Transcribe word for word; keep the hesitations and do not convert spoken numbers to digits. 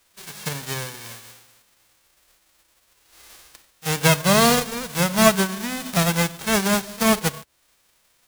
Et d'abord, je demande lui par une très instante